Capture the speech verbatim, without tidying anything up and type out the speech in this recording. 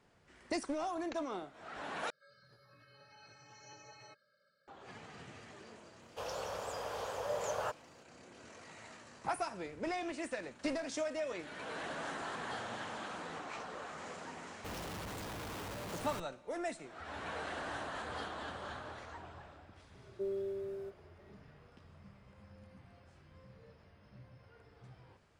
تسكت هون انت ما يا صاحبي بالله مش اسالك تقدر شو اداوي تفضل وين ماشي